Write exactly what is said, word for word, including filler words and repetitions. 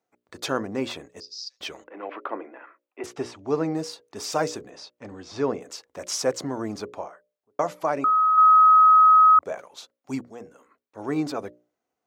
Determination is essential in overcoming them. It's this willingness, decisiveness, and resilience that sets Marines apart. Our fighting battles, we win them. Marines are the